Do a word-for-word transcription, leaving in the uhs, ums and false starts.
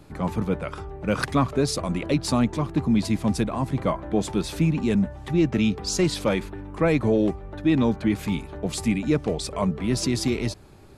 kan verwittig. Rig klagtes aan die Uitsaai Klagtekommissie van Suid-Afrika, posbus vier een twee drie ses vyf, Craig Hall twee nul twee vier of stuur 'n e-pos aan B C C S